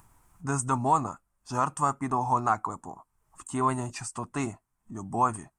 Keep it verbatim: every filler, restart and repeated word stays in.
Дездемона – жертва підлого наклепу, втілення чистоти, любові,